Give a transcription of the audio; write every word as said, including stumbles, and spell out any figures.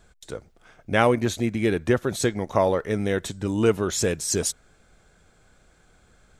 system. Now we just need to get a different signal caller in there to deliver said system.